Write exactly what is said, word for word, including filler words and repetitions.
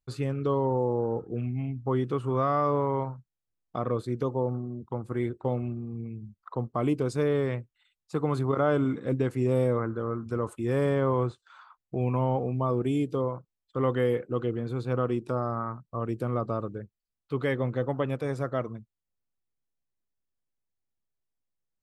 haciendo un pollito sudado, arrocito con, con, fri- con, con palito, ese, ese como si fuera el, el de fideos, el de, el de los fideos, uno, un madurito. Eso es lo que, lo que pienso hacer ahorita, ahorita en la tarde. ¿Tú qué? ¿Con qué acompañaste esa carne?